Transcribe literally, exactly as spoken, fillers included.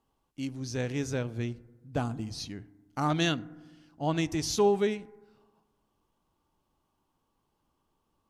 et vous est réservé dans les cieux. Amen. On a été sauvés.